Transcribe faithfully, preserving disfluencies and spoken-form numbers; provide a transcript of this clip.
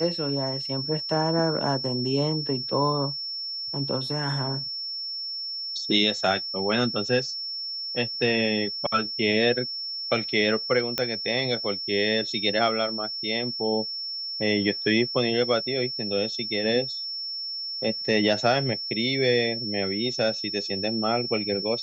eso, ya de siempre estar a- atendiendo y todo. Entonces, ajá. Sí, exacto. Bueno, entonces, este, cualquier, cualquier pregunta que tengas, cualquier, si quieres hablar más tiempo, eh, yo estoy disponible para ti, ¿oíste? Entonces, si quieres, este, ya sabes, me escribes, me avisas, si te sientes mal, cualquier cosa.